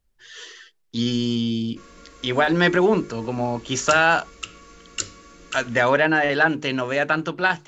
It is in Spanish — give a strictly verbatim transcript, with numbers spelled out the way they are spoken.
Y igual me pregunto, como quizá de ahora en adelante no vea tanto plástico,